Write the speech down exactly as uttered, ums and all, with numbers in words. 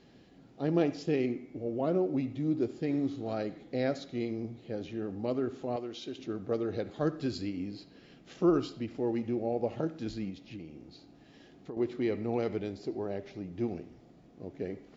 I might say, well, why don't we do the things like asking, has your mother, father, sister, or brother had heart disease first before we do all the heart disease genes, for which we have no evidence that we're actually doing, okay?